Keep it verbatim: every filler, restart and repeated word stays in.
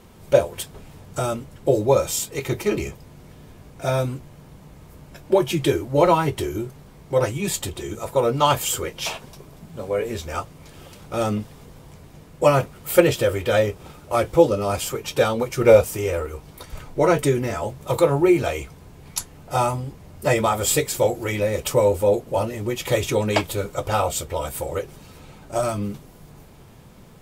belt, um, or worse, it could kill you. Um, what do you do? What I do, what I used to do, I've got a knife switch, I don't know where it is now. Um, when I finished every day, I'd pull the knife switch down, which would earth the aerial. What I do now, I've got a relay. Um, now you might have a six volt relay, a twelve volt one, in which case you'll need to, a power supply for it. Um,